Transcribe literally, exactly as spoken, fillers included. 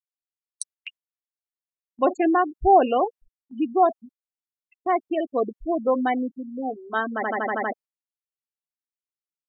Boche mag polo gi got kaachiel kod puodho manigi lum ma